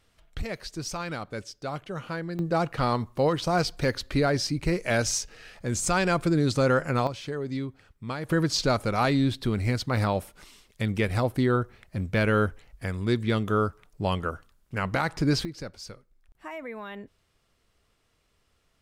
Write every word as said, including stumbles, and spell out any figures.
Picks to sign up. That's drhyman.com forward slash picks, P I C K S, and sign up for the newsletter, and I'll share with you my favorite stuff that I use to enhance my health and get healthier and better and live younger, longer. Now back to this week's episode. Hi, everyone.